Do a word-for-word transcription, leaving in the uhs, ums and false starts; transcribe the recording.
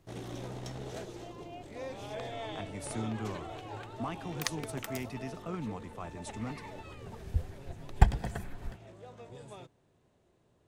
And he soon grew up. Michael has also created his own modified instrument,